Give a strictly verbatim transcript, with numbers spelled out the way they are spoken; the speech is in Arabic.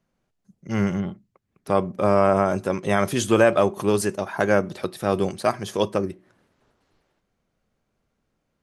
امم. طب آه انت يعني مفيش دولاب او كلوزت او حاجه بتحط فيها هدوم، صح؟ مش في اوضتك دي؟